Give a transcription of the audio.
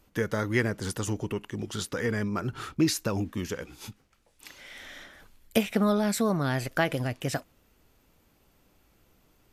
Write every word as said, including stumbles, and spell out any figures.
tietää geneettisestä sukututkimuksesta enemmän. Mistä on kyse? Ehkä me ollaan suomalaiset kaiken kaikkiaan